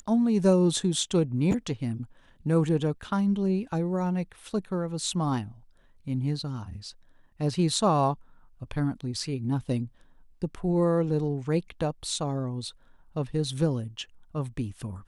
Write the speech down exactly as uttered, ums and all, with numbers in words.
Only those who stood near to him noted a kindly, ironic flicker of a smile in his eyes as he saw, apparently seeing nothing, the poor little raked-up sorrows of his village of Beethorpe.